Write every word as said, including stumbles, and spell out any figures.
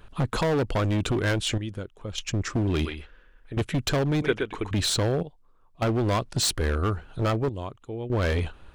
I call upon you to answer me that question truly, and if you tell me that it could be so, I will not despair, and I will not go away.